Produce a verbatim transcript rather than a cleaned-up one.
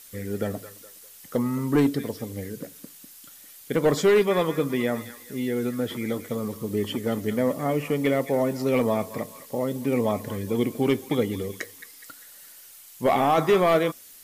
എഴുതണം. കംപ്ലീറ്റ് പ്രസംഗം എഴുതാം. പിന്നെ കുറച്ച് കഴിയുമ്പോൾ നമുക്ക് എന്ത് ചെയ്യാം, ഈ എഴുതുന്ന ശീലമൊക്കെ നമുക്ക് ഉപേക്ഷിക്കാം. പിന്നെ ആവശ്യമെങ്കിൽ ആ പോയിന്റ്സുകൾ മാത്രം പോയിന്റുകൾ മാത്രം എഴുതുക, ഒരു കുറിപ്പ് കയ്യിൽ വെക്കുക. അപ്പൊ ആദ്യം ആദ്യം